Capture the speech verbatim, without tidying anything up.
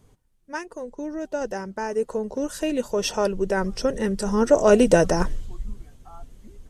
من کنکور رو دادم. بعد کنکور خیلی خوشحال بودم چون امتحان رو عالی دادم.